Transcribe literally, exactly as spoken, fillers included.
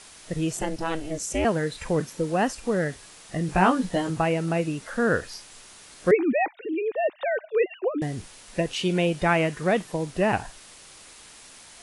But he sent on his sailors towards the westward, and bound them by a mighty curse. Bring back to me that dark-witched woman, that she may die a dreadful death.